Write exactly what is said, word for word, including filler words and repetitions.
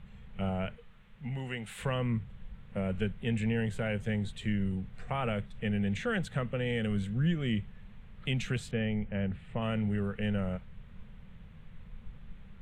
uh, moving from uh, the engineering side of things to product in an insurance company, and it was really interesting and fun. We were in a